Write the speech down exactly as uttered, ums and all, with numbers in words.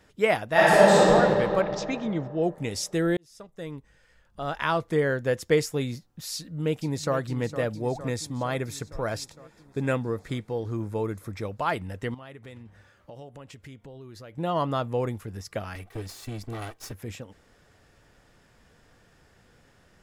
Yeah, that's also part of it. But speaking of wokeness, there is something uh, out there that's basically s- making this argument that wokeness might have suppressed the number of people who voted for Joe Biden, that there might have been a whole bunch of people who was like, no, I'm not voting for this guy because he's not sufficient.